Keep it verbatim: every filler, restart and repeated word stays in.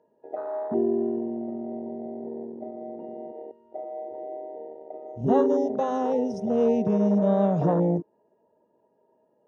Lullabies laid in our heart.